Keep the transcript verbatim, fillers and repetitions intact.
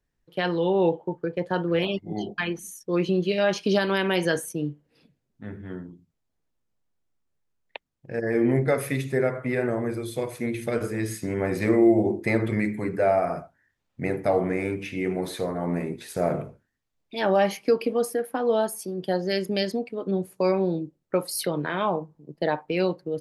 porque é louco, porque tá doente, O, mas hoje em dia eu acho que já não é mais assim. uhum. É, eu nunca fiz terapia, não, mas eu sou afim de fazer sim. Mas eu tento me cuidar mentalmente e emocionalmente, sabe? É, eu acho que o que você falou, assim, que às vezes, mesmo que não for um profissional, um terapeuta,